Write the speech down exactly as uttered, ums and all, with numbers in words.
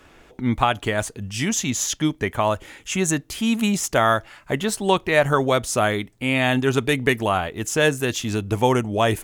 podcast, Juicy Scoop, they call it. She is a T V star. I just looked at her website, and there's a big, big lie. It says that she's a devoted wife